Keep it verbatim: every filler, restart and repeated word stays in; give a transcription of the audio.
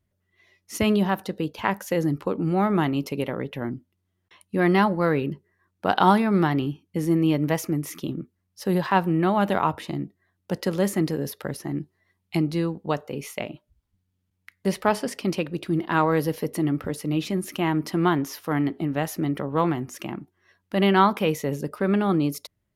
saying you have to pay taxes and put more money to get a return. You are now worried, but all your money is in the investment scheme, so you have no other option but to listen to this person and do what they say. This process can take between hours if it's an impersonation scam to months for an investment or romance scam. But in all cases, the criminal needs